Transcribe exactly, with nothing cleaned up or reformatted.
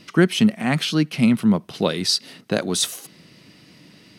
Description actually came from a place that was